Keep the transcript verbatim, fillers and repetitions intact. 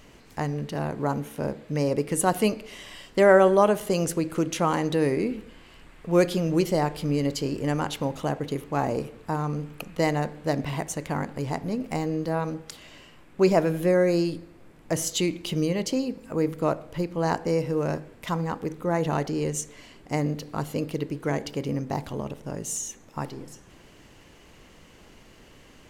and uh, run for mayor, because I think there are a lot of things we could try and do working with our community in a much more collaborative way um, than, a, than perhaps are currently happening. And um, we have a very astute community. We've got people out there who are coming up with great ideas, and I think it'd be great to get in and back a lot of those ideas.